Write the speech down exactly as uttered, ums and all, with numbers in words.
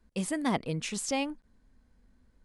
Isn't that interesting?